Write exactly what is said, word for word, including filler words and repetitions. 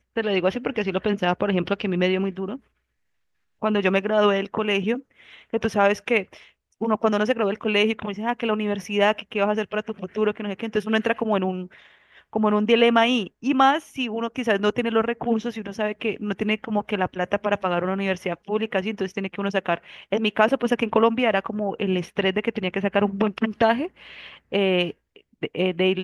Te lo digo así porque así lo pensaba, por ejemplo, que a mí me dio muy duro cuando yo me gradué del colegio, que tú sabes que uno cuando uno se graduó del colegio, como dicen, ah, que la universidad, que qué vas a hacer para tu futuro, que no sé qué, entonces uno entra como en un, como en un dilema ahí. Y más si uno quizás no tiene los recursos, si uno sabe que no tiene como que la plata para pagar una universidad pública, así, entonces tiene que uno sacar. En mi caso, pues aquí en Colombia era como el estrés de que tenía que sacar un buen puntaje eh, de, eh, de